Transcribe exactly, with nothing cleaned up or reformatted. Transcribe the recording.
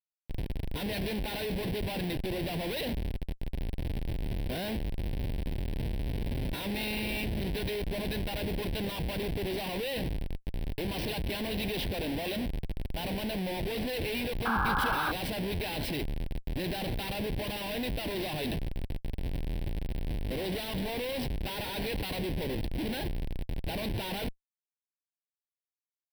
আমি একদিন তারাবি পড়তে পারিনি, তো রোজা হবে? হ্যাঁ, আমি যদি কোনোদিন তারাবি পড়তে না পারি তো রোজা হবে? এই মাসলা কেন জিজ্ঞেস করেন বলেন? তার মানে মগজে এইরকম কিছু আগাছা ঢুকে আছে যে যার তারাবি পড়া হয়নি তার রোজা হয় না। রোজা ফরজ, তার আগে তারাবি ফরজ, ঠিক না? কারণ তারাবি